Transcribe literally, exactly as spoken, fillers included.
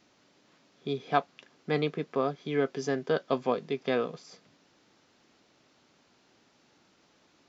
he helped many people he represented avoid the gallows